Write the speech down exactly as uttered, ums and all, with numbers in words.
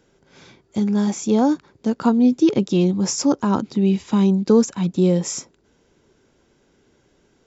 and last year the community again was sold out to refine those ideas